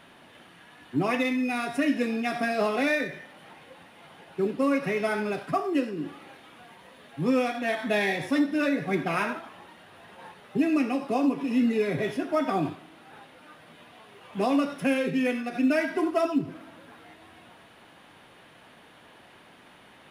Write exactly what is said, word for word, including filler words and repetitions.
Nói đến xây dựng nhà thờ Hò Lê, chúng tôi thấy rằng là không những vừa đẹp đẽ xanh tươi hoành tráng, nhưng mà nó có một cái ý nghĩa hết sức quan trọng. Đó là thể hiện là cái nơi trung tâm